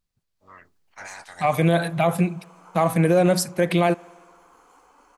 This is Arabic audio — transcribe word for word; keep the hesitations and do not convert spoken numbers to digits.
تعرف ان تعرف ان تعرف ان ده نفس التراك اللي انا عايز